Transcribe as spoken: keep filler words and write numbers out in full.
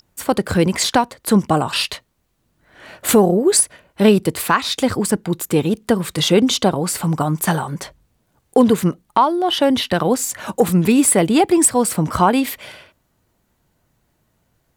von der Königsstadt zum Palast. Voraus reitet festlich ausgeputzte Ritter auf den schönsten Ross vom ganzen Land. Und auf dem allerschönsten Ross, auf dem weißen Lieblingsross vom Kalif,